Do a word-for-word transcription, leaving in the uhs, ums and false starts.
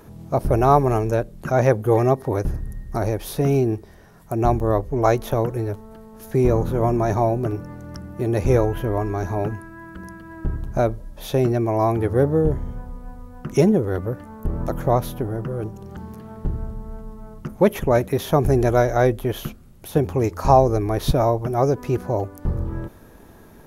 a phenomenon that I have grown up with. I have seen a number of lights out in the fields around my home and in the hills around my home. I've seen them along the river, in the river, across the river. And witch light is something that I, I just simply call them myself, and other people